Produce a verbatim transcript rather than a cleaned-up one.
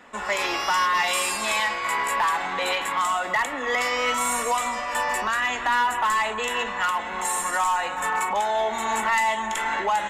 Thì bài nghe tạm biệt hồi đánh liên quân, mai ta phải đi học rồi buông than quên.